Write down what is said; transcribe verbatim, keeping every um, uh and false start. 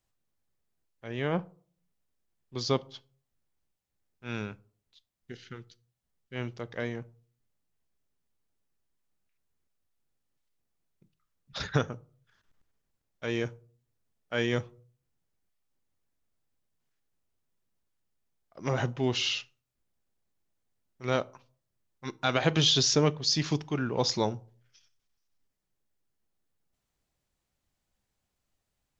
ايوه بالظبط. امم. فهمت. فهمتك ايوه. ايوه. ايوه. ما بحبوش. لا، ما بحبش السمك والسي فود كله اصلا.